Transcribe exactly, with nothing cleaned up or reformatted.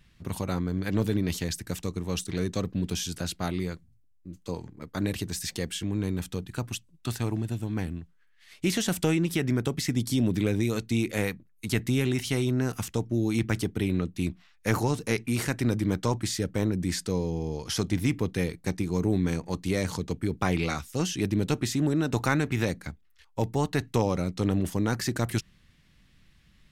προχωράμε. Ενώ δεν είναι χέστηκα αυτό ακριβώς. Δηλαδή, τώρα που μου το συζητάς πάλι, το επανέρχεται στη σκέψη μου, να είναι αυτό ότι κάπως το θεωρούμε δεδομένο. Ίσως αυτό είναι και η αντιμετώπιση δική μου. Δηλαδή, ότι, ε, γιατί η αλήθεια είναι αυτό που είπα και πριν, ότι εγώ ε, είχα την αντιμετώπιση απέναντι στο, σε οτιδήποτε κατηγορούμε ότι έχω το οποίο πάει λάθος. Η αντιμετώπιση μου είναι να το κάνω επί δέκα. Οπότε τώρα το να μου φωνάξει κάποιος